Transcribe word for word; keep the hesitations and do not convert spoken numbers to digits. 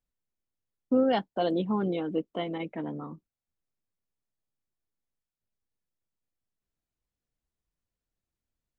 風やったら日本には絶対ないからな。